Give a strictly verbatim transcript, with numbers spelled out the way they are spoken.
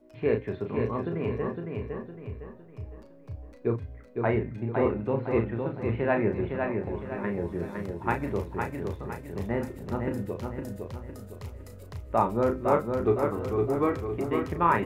çözüldü. Adı neydi? Adı neydi? Yok. Yok. Hayır. Bir hayır, dosya açıyorsun. Bir şeyler yazıyor. Şeyler yazıyor. Ben yazıyorum. Ben yazıyorum. Hangi dosya? Hangi dosya? Hangi dosya? Ne? Nasıl bir dosya? Nasıl bir dosya? Tamam. Word. Word. Word. Word. Kime ait?